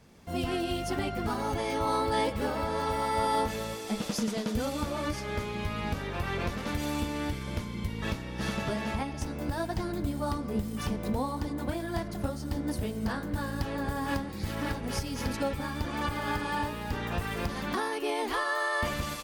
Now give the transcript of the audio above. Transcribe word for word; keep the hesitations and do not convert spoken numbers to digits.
Need to make them all, they won't let go. X's and O's. Well, I had some lover down in New Orleans, kept them warm in the winter, left her frozen in the spring. My mind, how the seasons go by. I get high.